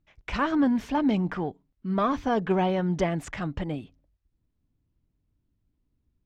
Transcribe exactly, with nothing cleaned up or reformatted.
Carmen Flamenco, Martha Graham Dance Company.